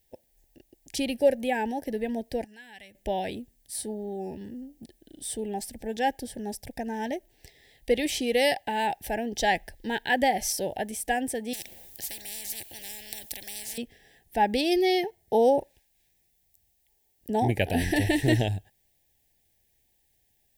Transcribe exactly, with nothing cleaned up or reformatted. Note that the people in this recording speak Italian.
ci ricordiamo che dobbiamo tornare poi su, sul nostro progetto, sul nostro canale, per riuscire a fare un check. Ma adesso, a distanza di sei mesi, un anno, tre mesi, va bene o no? Mica tanto.